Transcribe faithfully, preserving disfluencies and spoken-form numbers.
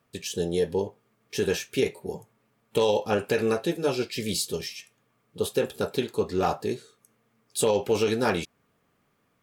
apokaliptyczne niebo, czy też piekło. To alternatywna rzeczywistość, dostępna tylko dla tych, co pożegnali